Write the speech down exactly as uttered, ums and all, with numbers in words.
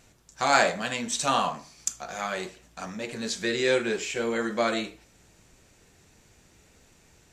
Hi, my name's Tom. I, I'm making this video to show everybody